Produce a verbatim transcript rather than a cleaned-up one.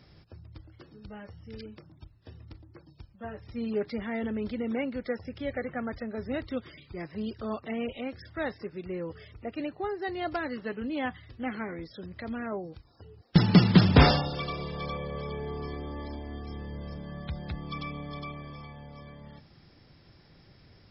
Basi Basi yote hayo na mengine mengi utasikia katika matangazo yetu ya V O A Express hivi leo. Lakini kwanza ni habari za dunia na Harrison Kamau.